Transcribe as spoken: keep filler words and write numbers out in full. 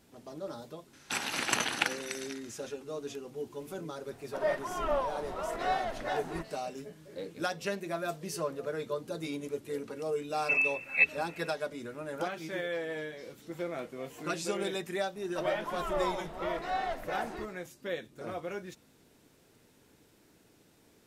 abbandonato e il sacerdote ce lo può confermare perché sono arrivati le aree stradali, aree brutali, la gente che aveva bisogno, però i contadini, perché per loro il lardo è anche da capire, non è una scusa un attimo, ma ci sono le triadi da parte dei... Franco è un esperto, no? Però